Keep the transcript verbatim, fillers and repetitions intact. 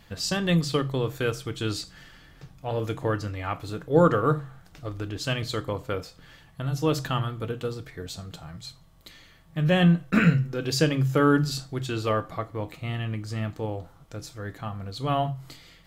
ascending circle of fifths, which is all of the chords in the opposite order of the descending circle of fifths. And that's less common, but it does appear sometimes. And then the descending thirds, which is our Pachelbel canon example, that's very common as well.